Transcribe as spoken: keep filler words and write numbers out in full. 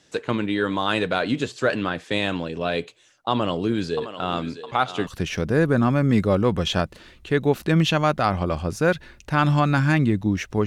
that come into your mind about you just threatened my family, like I'm gonna lose it. Um, pastor شده به نام میگالو باشد که گفته می شود در حال حاضر تنها نهنگ گوش پشت